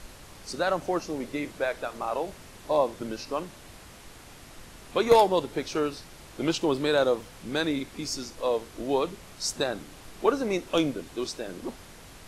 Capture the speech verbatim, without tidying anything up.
So that, unfortunately, we gave back that model of the Mishkan. But you all know the pictures. The Mishkan was made out of many pieces of wood, stand. What does it mean, oimdim, those standing?